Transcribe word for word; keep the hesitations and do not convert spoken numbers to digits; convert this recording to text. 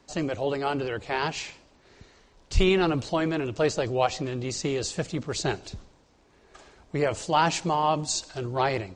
but holding on to their cash. Teen unemployment in a place like Washington, D C is fifty percent. We have flash mobs and rioting.